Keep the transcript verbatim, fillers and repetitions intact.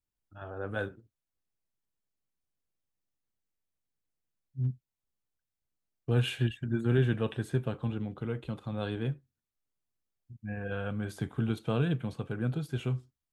La verdad, Mm. Ouais, je suis, je suis désolé, je vais devoir te laisser. Par contre, j'ai mon coloc qui est en train d'arriver. Mais, euh, mais c'était cool de se parler et puis on se rappelle bientôt, c'était chaud.